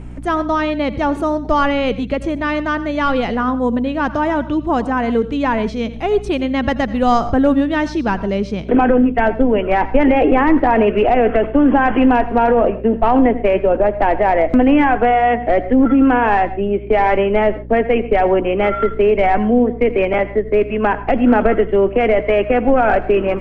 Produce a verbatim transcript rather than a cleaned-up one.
အကြောင်းသွားရင်းနဲ့ပျောက်ဆုံးသွားတဲ့ဒီကချင်တိုင်းသားနှစ်ယောက်ရဲ့အလောင်းကိုမနေ့ကတွားရောက်တူးဖော်ကြတယ်လို့သိရတယ်ရှင်အဲ့ဒီအခြေအနေနဲ့ပတ်သက်ပြီးတော့ဘယ်လိုမျိုးများရှိပါသလဲရှင်ကျမတို့မိသားစုဝင်တွေကပြန်လဲရမ်းကြနေပြီအဲ့တော့စွန်းစားပြီးမှကျမတို့လူပေါင်း၂၀ကျော်တော့ရှာကြတယ်မနေ့ကပဲတူးပြီးမှဒီဆရာတွေနဲ့ခွဲစိတ်ဆရာဝန်တွေနဲ့စစ်သေးတယ်အမှုစစ်တွေနဲ့စစ်သေးပြီးမှအဲ့ဒီမှာပဲတူခဲ့တယ်တဲခဲ့ဖို့အခြေအနေ